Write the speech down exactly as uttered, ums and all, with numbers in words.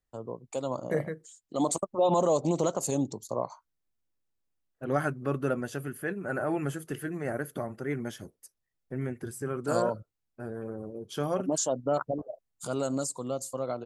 هو بيتكلم آه، لما اتفرجت بقى مره واثنين وثلاثه فهمته بصراحه. الواحد برضو لما شاف الفيلم، انا اول ما شفت الفيلم عرفته عن طريق المشهد، فيلم انترستيلر اه، ده. آه، اتشهر. المشهد ده خلى خلى الناس كلها تتفرج عليه.